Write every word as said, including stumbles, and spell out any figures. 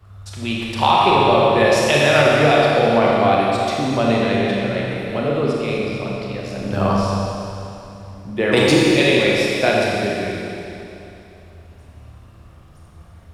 week talking about this, and then I realized, oh my god, it's two Monday nights tonight. One of those games is on T S N. No. There they do. Anyways, that is a good news.